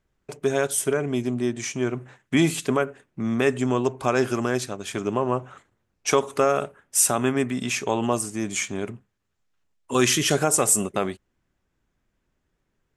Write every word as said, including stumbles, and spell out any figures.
bir hayat sürer miydim diye düşünüyorum. Büyük ihtimal medyum olup parayı kırmaya çalışırdım ama çok da samimi bir iş olmaz diye düşünüyorum. O işin şakası aslında tabii.